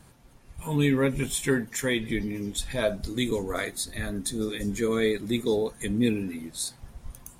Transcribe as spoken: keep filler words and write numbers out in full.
Only registered trade unions had legal rights and to enjoy legal immunities.